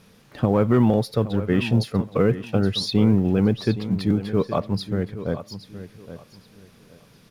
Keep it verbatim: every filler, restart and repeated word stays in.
However, most observations from Earth are seeing limited due to atmospheric effects.